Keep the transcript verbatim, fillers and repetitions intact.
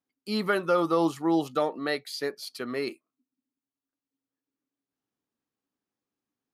even though those rules don't make sense to me.